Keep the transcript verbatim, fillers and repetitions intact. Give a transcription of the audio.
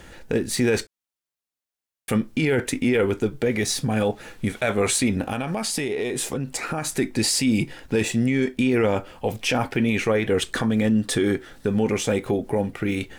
See this from ear to ear with the biggest smile you've ever seen. And I must say, it's fantastic to see this new era of Japanese riders coming into the Motorcycle Grand Prix